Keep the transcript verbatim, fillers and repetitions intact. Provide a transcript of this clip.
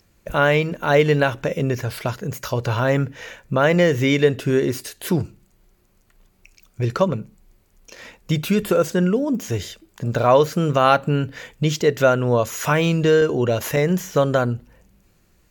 Ein Eile nach beendeter Schlacht ins traute Heim, meine Seelentür ist zu. Willkommen. Die Tür zu öffnen lohnt sich, denn draußen warten nicht etwa nur Feinde oder Fans, sondern